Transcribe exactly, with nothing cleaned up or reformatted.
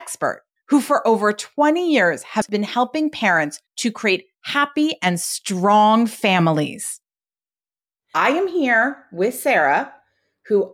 expert who for over twenty years has been helping parents to create happy and strong families. I am here with Sarah, who